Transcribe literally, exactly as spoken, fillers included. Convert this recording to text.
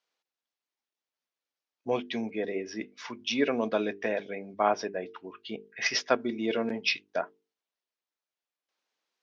Molti ungheresi fuggirono dalle terre invase dai turchi e si stabilirono in città.